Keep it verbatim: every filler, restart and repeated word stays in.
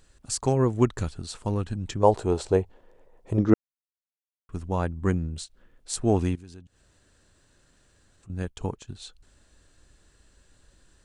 A score of woodcutters followed him tumultuously, in groups with wide brims, swarthy visaged from their torches.